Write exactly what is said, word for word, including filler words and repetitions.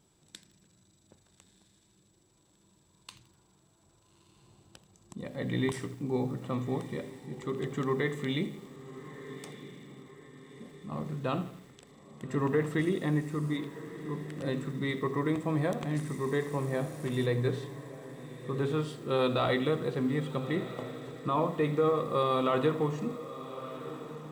Yeah, ideally should go with some force. Yeah, it should it should rotate freely. Now it is done. It should rotate freely, and it should be it should be protruding from here, and it should rotate from here freely like this. So this is uh, the idler assembly is complete. Now take the uh, larger portion